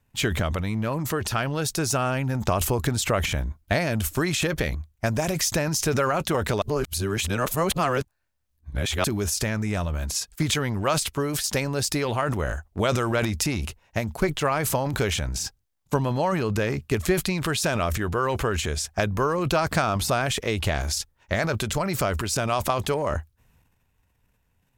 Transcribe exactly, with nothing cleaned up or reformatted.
Furniture company known for timeless design and thoughtful construction and free shipping. And that extends to their outdoor collection to withstand the elements, featuring rust-proof stainless steel hardware, weather-ready teak, and quick-dry foam cushions. For Memorial Day, get fifteen percent off your Burrow purchase at burrow.com slash ACAST and up to twenty-five percent off outdoor.